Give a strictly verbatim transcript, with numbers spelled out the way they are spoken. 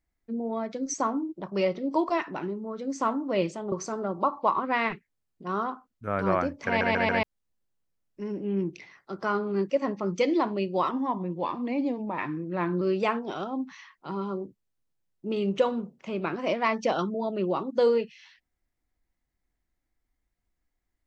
Mua trứng sống, đặc biệt là trứng cút á, bạn nên mua trứng sống về xong luộc xong rồi bóc vỏ ra. Đó. Rồi Rồi rồi, tiếp cái này cái này cái này. theo ừ, ừ. Ờ, còn cái thành phần chính là mì Quảng đúng không? Mì Quảng nếu như bạn là người dân ở ờ, miền Trung thì bạn có thể ra chợ mua mì Quảng tươi.